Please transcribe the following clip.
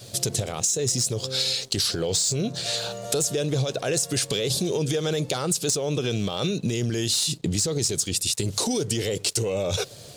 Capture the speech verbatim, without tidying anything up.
auf der Terrasse. Es ist noch geschlossen. Das werden wir heute alles besprechen und wir haben einen ganz besonderen Mann, nämlich, wie sage ich es jetzt richtig, den Kurdirektor.